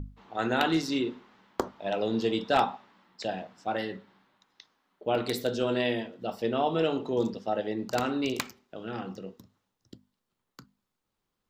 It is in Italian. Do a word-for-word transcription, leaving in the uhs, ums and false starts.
analisi è la longevità, cioè fare qualche stagione da fenomeno è un conto, fare venti anni è un altro.